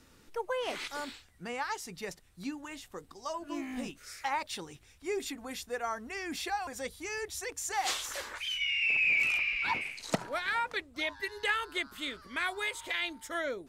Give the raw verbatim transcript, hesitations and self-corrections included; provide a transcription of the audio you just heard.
A wish. Um, may I suggest you wish for global mm. peace? Actually, you should wish that our new show is a huge success. Well, I'll be dipped in donkey puke. My wish came true.